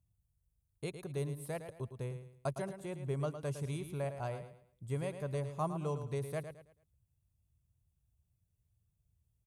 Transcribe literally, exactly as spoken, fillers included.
ਇੱਕ ਦਿਨ ਸੈੱਟ ਉੱਤੇ ਅਚਣਚੇਤ ਬਿਮਲ ਤਸ਼ਰੀਫ਼ ਲੈ ਆਏ, ਜਿਵੇਂ ਕਦੇ ਹਮ ਲੋਗ ਦੇ ਸੈੱਟ